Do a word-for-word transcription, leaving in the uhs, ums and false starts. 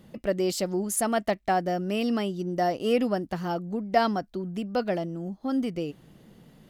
ಪ್ರದೇಶವು ಸಮತಟ್ಟಾದ ಮೇಲ್ಮೈಯಿಂದ ಏರುವಂತಹ ಗುಡ್ಡ ಮತ್ತು ದಿಬ್ಬಗಳನ್ನು ಹೊಂದಿದೆ.